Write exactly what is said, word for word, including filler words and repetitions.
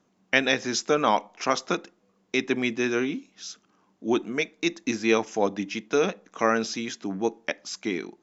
and as it turned out, trusted intermediaries would make it easier for digital currencies to work at scale